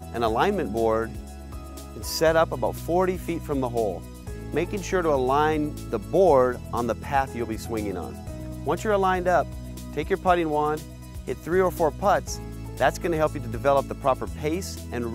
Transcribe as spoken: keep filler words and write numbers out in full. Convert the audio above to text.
an alignment board and set up about forty feet from the hole, making sure to align the board on the path you'll be swinging on. Once you're aligned up, take your putting wand, hit three or four putts. That's going to help you to develop the proper pace and